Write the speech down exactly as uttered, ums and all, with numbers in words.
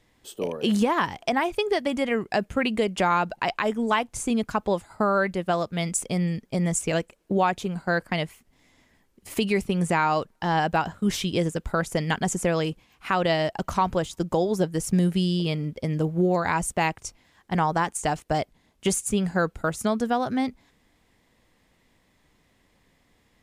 story. Yeah, and I think that they did a, a pretty good job. I, I liked seeing a couple of her developments in in this, like watching her kind of figure things out uh, about who she is as a person, not necessarily how to accomplish the goals of this movie and, and the war aspect and all that stuff, but just seeing her personal development.